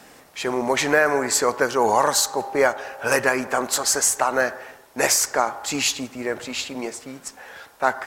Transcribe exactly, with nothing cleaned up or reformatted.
všemu možnému, když si otevřou horoskopy a hledají tam, co se stane dneska, příští týden, příští měsíc, tak